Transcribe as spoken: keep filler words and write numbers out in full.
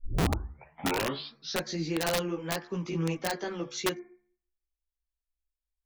S'exigirà a l'alumnat continuïtat en l'opció